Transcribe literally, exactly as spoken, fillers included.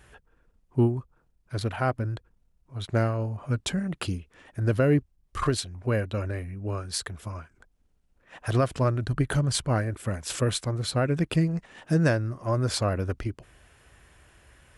who, as it happened, was now a turnkey in the very prison where Darnay was confined, had left London to become a spy in France, first on the side of the king and then on the side of the people.